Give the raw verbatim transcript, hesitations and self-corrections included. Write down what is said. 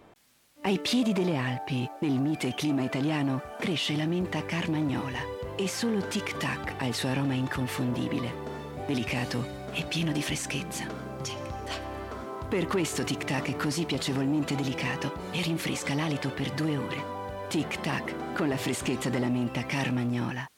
Ai piedi delle Alpi, nel mite clima italiano, cresce la menta carmagnola e solo Tic Tac ha il suo aroma inconfondibile, delicato e pieno di freschezza. Tic-tac. Per questo Tic Tac è così piacevolmente delicato e rinfresca l'alito per due ore. Tic Tac, con la freschezza della menta carmagnola.